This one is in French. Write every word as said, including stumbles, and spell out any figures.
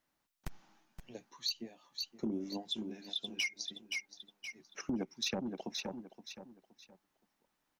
La poussière que le vent soulève sur la chaussée, et plus la poussière monte trop fort,